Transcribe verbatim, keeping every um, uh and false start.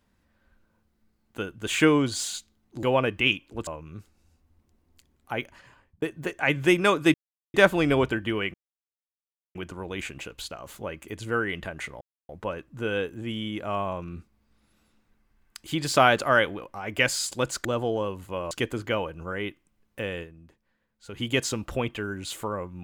the the shows go on a date. Let's um, I, they, they, I they know they definitely know what they're doing with the relationship stuff. Like, it's very intentional. But the the um, he decides, all right, well, I guess let's level of uh, let's get this going, right? And so he gets some pointers from